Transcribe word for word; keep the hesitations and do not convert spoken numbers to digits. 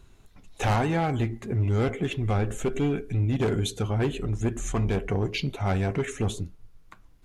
Thaya liegt im nördlichen Waldviertel in Niederösterreich und wird von der Deutschen Thaya durchflossen.